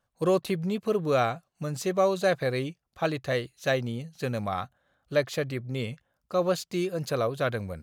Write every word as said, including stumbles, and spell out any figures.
रथीबनि फोरबोआ मोनसेबाव जाफेरै फालिथाय जायनि जोनोमा लक्षद्वीपनि कवरत्ती ओनसोलाव जादोंमोन।